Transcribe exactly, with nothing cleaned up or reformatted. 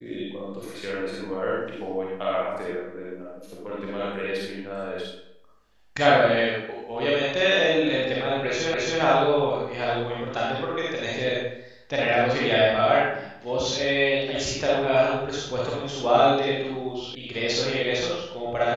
Y cuando te ofrecieron ese lugar, tipo, vos agarraste de una, no fue por el tema del precio ni nada de eso. Claro, eh, o- obviamente el, el tema del precio es algo, es algo muy importante porque tenés que tener la posibilidad de pagar. ¿Vos eh, ya hiciste alguna vez un presupuesto mensual de tus ingresos y egresos como para